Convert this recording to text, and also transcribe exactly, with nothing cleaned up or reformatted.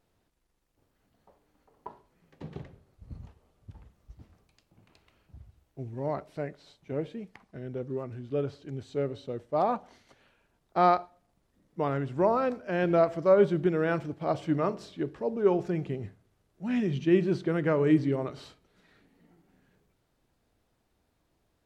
All right, thanks Josie and everyone who's led us in this service so far. Uh, my name is Ryan, and uh, for those who've been around for the past few months, you're probably all thinking, when is Jesus going to go easy on us?